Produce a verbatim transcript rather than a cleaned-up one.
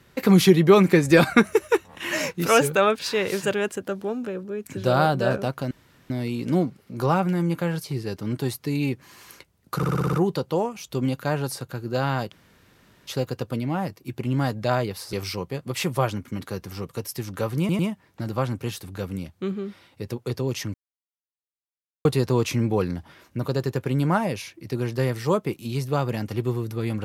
Как ему еще ребенка сделать? Просто вообще, и взорвется эта бомба, и будет тяжело. Да, да, так оно и... Ну, главное, мне кажется, из этого. Ну, то есть ты... Круто то, что, мне кажется, когда человек это понимает и принимает, да, я в, я в жопе. Вообще важно понимать, когда ты в жопе. Когда ты стоишь в говне, надо важно принять, что ты в говне. Угу. Это, это очень... Хоть это очень больно. Но когда ты это принимаешь, и ты говоришь, да, я в жопе, и есть два варианта. Либо вы вдвоем